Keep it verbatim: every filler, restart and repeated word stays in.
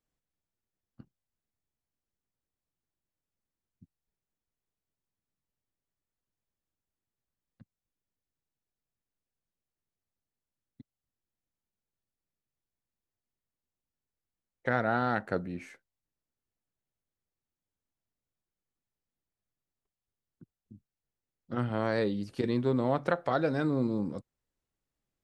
Caraca, bicho. Aham, é, e querendo ou não, atrapalha, né? No, no-